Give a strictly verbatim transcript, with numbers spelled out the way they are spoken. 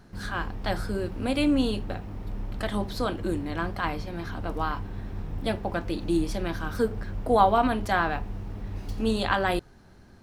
ค่ะแต่คือไม่ได้มีแบบกระทบส่วนอื่นในร่างกายใช่ไหมคะแบบว่ายังปกติดีใช่ไหมคะคือกลัวว่ามันจะแบบมีอะไร